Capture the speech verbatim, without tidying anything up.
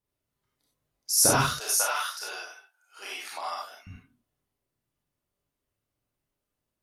Sachte, sachte, rief Maren.